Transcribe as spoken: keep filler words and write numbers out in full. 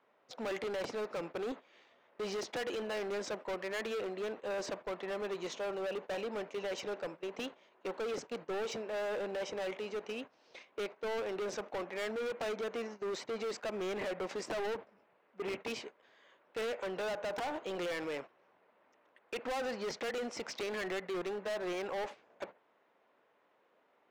Multinational company registered in the Indian सब continent. ये Indian सब कॉन्टिनेंट में रजिस्टर्ड होने वाली पहली मल्टीनेशनल कंपनी थी, क्योंकि इसकी दो नेशनैलिटी जो थी, एक तो इंडियन सब कॉन्टिनेंट में ये पाई जाती थी, दूसरी जो इसका मेन हेड ऑफिस था वो ब्रिटिश के अंडर आता था इंग्लैंड में। It was registered in sixteen hundred during the rain of